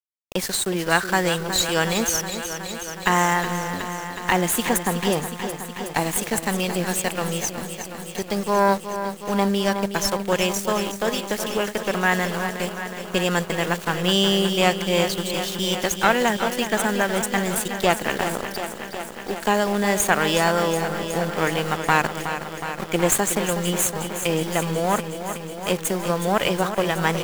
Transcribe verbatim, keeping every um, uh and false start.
Eso sube y baja de emociones. A, a las hijas también. A las hijas también les va a hacer lo mismo. Yo tengo una amiga que pasó por eso y todito es igual que tu hermana, ¿no? Que quería mantener la familia, que sus hijitas. Ahora las dos hijas andan, están en psiquiatra las dos. Cada una ha desarrollado un, un problema aparte, porque les hace lo mismo. El amor, el pseudoamor es bajo la manipulación.